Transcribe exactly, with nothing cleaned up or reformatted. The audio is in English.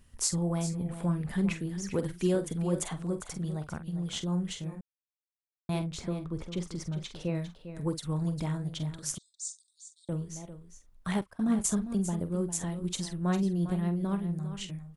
So when in foreign countries, where the fields and woods have looked to me like our English longshore, and tilled with just as much care, the woods rolling down the gentle slopes, I have come on something by the roadside which has reminded me that I am not in longshore.